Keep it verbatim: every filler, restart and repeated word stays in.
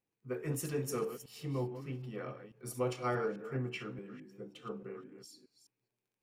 The incidence of hemiplegia is much higher in premature babies than term babies.